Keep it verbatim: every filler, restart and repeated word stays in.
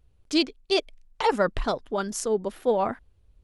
Did it ever pelt one so before?